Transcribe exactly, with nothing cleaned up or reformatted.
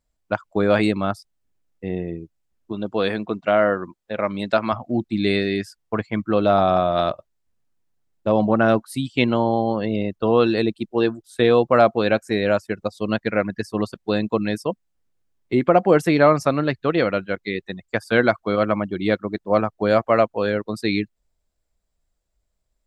las cuevas y demás, eh, donde podés encontrar herramientas más útiles, por ejemplo, la, la bombona de oxígeno, eh, todo el, el equipo de buceo para poder acceder a ciertas zonas que realmente solo se pueden con eso. Y para poder seguir avanzando en la historia, ¿verdad? Ya que tenés que hacer las cuevas, la mayoría, creo que todas las cuevas para poder conseguir